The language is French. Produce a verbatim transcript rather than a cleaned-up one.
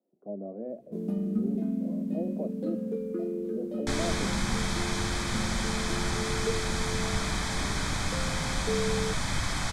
qu'on aurait été impossible de seulement...